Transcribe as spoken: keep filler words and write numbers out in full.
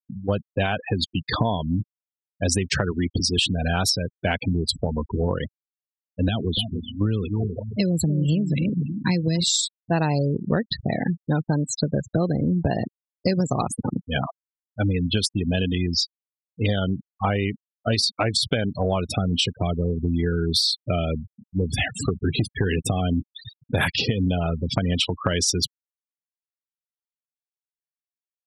what that has become as they've tried to reposition that asset back into its former glory. And that was, that was really cool. It was amazing. I wish that I worked there. No offense to this building, but it was awesome. Yeah. I mean, just the amenities. And I, I, I've spent a lot of time in Chicago over the years, uh, lived there for a brief period of time back in uh, the financial crisis.